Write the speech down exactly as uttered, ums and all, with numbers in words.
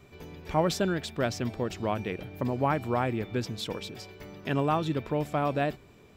PowerCenter Express imports raw data from a wide variety of business sources and allows you to profile that